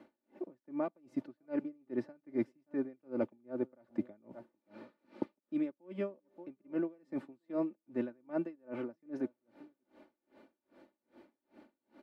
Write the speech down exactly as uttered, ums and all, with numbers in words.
este mapa institucional bien interesante que existe dentro de la comunidad de práctica, ¿no? Y mi apoyo, en primer lugar, es en función de la demanda y de las relaciones de